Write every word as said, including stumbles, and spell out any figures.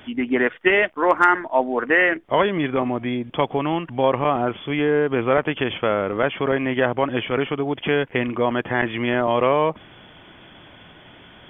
دیده گرفته رو هم آورده. آقای میردامادی، تاکنون بارها از سوی وزارت کشور و شورای نگهبان اشاره شده بود که هنگام تجمیع آرا